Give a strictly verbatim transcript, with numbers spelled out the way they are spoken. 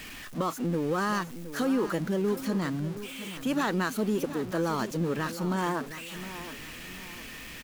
บอกหนูว่าเขาอยู่กันเพื่อลูกเท่านั้นที่ผ่านมาเขาดีกับหนูตลอดจนหนูรักเขามาก